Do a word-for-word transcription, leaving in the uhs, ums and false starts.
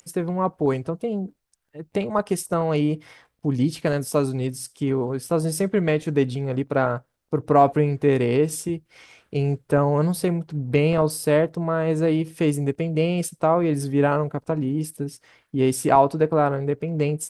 teve um apoio. Então tem, tem uma questão aí política, né, dos Estados Unidos, que os Estados Unidos sempre mete o dedinho ali para o próprio interesse. Então eu não sei muito bem ao certo, mas aí fez independência e tal, e eles viraram capitalistas, e aí se autodeclararam independentes.